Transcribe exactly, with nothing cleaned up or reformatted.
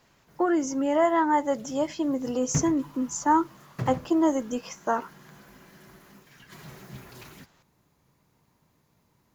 Ur yezmir ara ad d-yaf imedlisen n tensa akken ad d-ikter.